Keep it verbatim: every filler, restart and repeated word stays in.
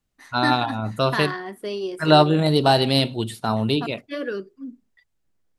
हाँ तो फिर हाँ, सही है, चलो, सही अभी है। मेरी बारी में पूछता हूँ, ठीक अब है। से रुक।